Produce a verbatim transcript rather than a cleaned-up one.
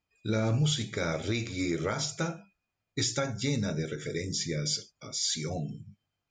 La música reggae rasta está llena de referencias a Sion.